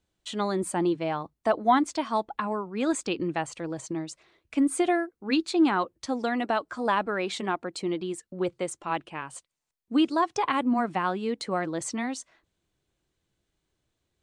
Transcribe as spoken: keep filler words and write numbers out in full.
in Sunnyvale that wants to help our real estate investor listeners consider reaching out to learn about collaboration opportunities with this podcast. We'd love to add more value to our listeners